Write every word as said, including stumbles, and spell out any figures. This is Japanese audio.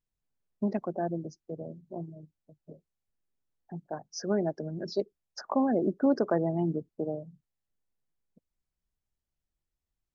見たことあるんですけど、あのなんか、すごいなと思います。私、そこまで行くとかじゃないんですけど、